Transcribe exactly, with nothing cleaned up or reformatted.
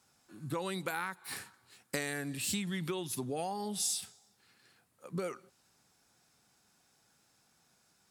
going back, and he rebuilds the walls. But